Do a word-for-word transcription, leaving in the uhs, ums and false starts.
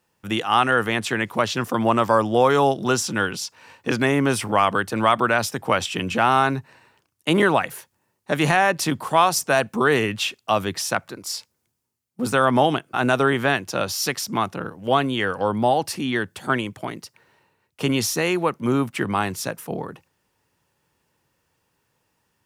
the honor of answering a question from one of our loyal listeners. His name is Robert, and Robert asked the question, John, in your life, have you had to cross that bridge of acceptance? Was there a moment, another event, a six-month or one-year or multi-year turning point? Can you say what moved your mindset forward?